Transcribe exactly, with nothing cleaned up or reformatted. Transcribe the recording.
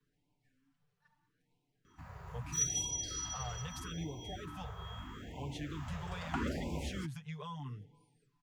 Okay. Uh, next time you are prideful, I want you to go give away every single shoes that you own.